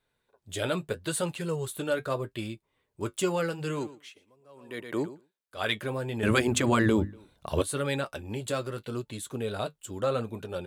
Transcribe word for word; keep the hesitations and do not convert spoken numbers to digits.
జనం పెద్ద సంఖ్యలో వస్తున్నారు కాబట్టి, వచ్చేవాళ్ళందరూ క్షేమంగా ఉండేట్టు కార్యక్రమాన్ని నిర్వహించేవాళ్ళు అవసరమైన అన్ని జాగ్రత్తలు తీసుకునేలా చూడాలనుకుంటున్నాను.